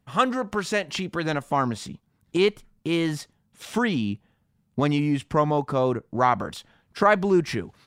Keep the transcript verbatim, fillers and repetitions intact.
one hundred percent cheaper than a pharmacy. It is free when you use promo code Roberts. Try Blue Chew.